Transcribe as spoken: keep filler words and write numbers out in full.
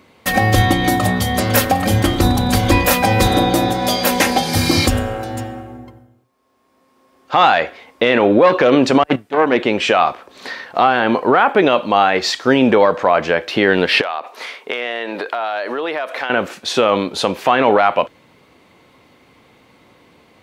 Hi, and welcome to my door making shop. I'm wrapping up my screen door project here in the shop, and uh, I really have kind of some, some final wrap up.